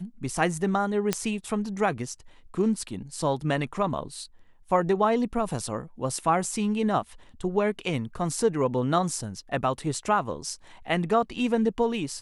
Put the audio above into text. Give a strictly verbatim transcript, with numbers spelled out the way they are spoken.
Besides the money received from the druggist, Coonskin sold many chromos, for the wily professor was far-seeing enough to work in considerable nonsense about his travels and got even the police